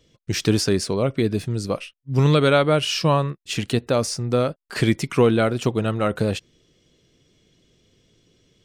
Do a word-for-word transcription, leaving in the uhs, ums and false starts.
müşteri sayısı olarak bir hedefimiz var. Bununla beraber şu an şirkette aslında kritik rollerde çok önemli arkadaşlar